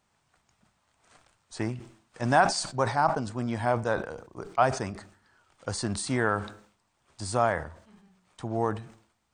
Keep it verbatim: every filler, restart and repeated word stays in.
See? And that's what happens when you have that, uh, I think, a sincere desire toward